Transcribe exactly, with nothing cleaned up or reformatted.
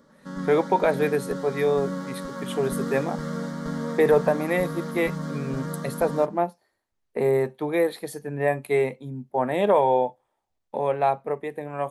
Creo que pocas veces he podido discutir sobre este tema, pero también he de decir que mm, estas normas, eh, ¿tú crees que se tendrían que imponer o, o la propia tecnología